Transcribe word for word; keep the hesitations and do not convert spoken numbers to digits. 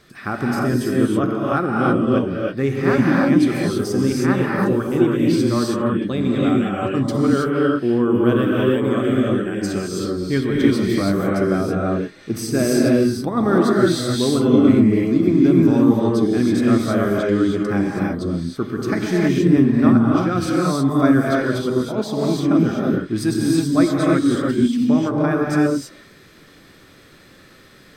Happenstance or good luck, I don't know, but they had the answer for this, and they had it before anybody started complaining about it on Twitter or Reddit or any other internet service. Here's what Jason Fry writes about it. It says, bombers are slow and moving, leaving them vulnerable to enemy starfighters during attack zones. For protection, they depend not just on fighter escorts, but also on each other. Resistance flight instructors teach bomber pilots